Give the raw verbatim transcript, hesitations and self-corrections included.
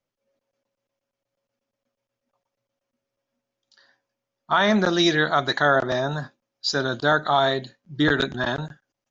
"I am the leader of the caravan," said a dark-eyed, bearded man.